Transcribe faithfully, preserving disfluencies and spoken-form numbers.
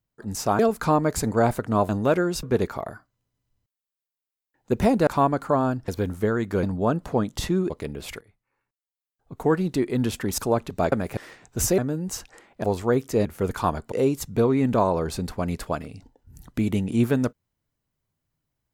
Sale of comics and graphic novel and letters Bidikar. The pandemic Omicron has been very good in one point two book industry. According to industries collected by Comic, the Simmons was raked in for the comic book eight billion dollars in twenty twenty, beating even the